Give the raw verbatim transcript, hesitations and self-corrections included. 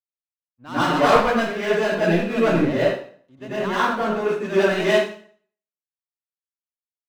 ನಾನು ಯಾವ ಬಣ್ಣ ಕೇಳಿದೆ ಅಂತ ನೆನಪಿಲ್ವಾ ನಿಮಗೆ? ಇದನ್ನ ಯಾಕೆ ನಾನು ತೋರಿಸ್ತಿದ್ದೀರಾ ನನಗೆ?